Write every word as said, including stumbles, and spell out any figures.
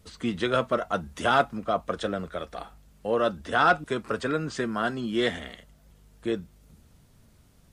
उसकी जगह पर अध्यात्म का प्रचलन करता। और अध्यात्म के प्रचलन से मानी ये है कि